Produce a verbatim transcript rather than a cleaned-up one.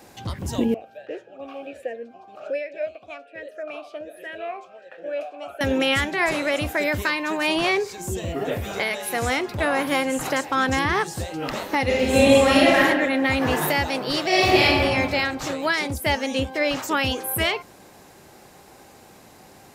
We one eighty-seven. We are here at the Camp Transformation Center with Miss Amanda. Are you ready for your final weigh-in? Excellent. Go ahead and step on up. Had a weight one ninety-seven even, and we are down to one seventy-three point six.